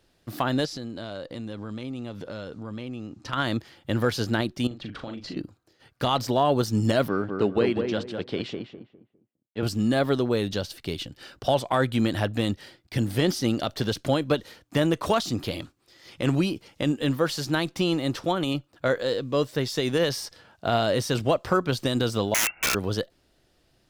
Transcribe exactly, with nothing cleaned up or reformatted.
find this in uh, in the remaining of uh, remaining time in verses nineteen through twenty-two. God's law was never the way to justification. It was never the way to justification. Paul's argument had been convincing up to this point, but then the question came. And we, in, in verses nineteen and twenty, or uh, both they say this, uh, it says, what purpose then does the law serve? Was it